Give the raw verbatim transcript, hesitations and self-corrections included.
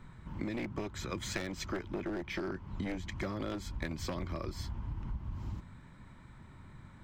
Many books of Sanskrit literature used ganas and sanghas.